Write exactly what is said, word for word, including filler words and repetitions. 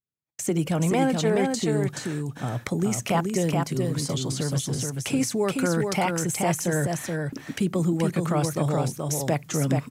city county city manager, manager to, to uh, police, uh, captain, police captain, to social services, services caseworker, case tax assessor, tax assessor, people who people work across, who work the, whole across the whole spectrum, spectrum